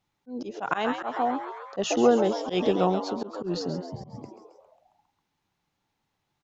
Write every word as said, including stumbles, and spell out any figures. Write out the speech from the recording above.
Die Vereinfachung der Schulmilchregelung zu begrüßen.